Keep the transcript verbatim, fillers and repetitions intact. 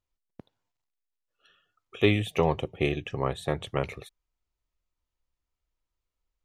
Please don't appeal to my sentimental